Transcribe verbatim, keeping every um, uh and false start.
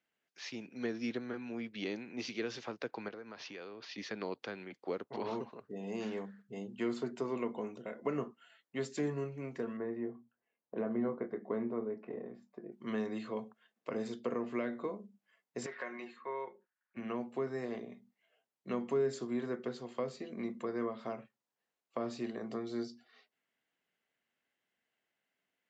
sin medirme muy bien, ni siquiera hace falta comer demasiado, sí se nota en mi cuerpo. Okey, okey. Yo soy todo lo contrario. Bueno, yo estoy en un intermedio. El amigo que te cuento de que, este, me dijo: "Pareces perro flaco", ese canijo no puede no puede subir de peso fácil, ni puede bajar fácil. Entonces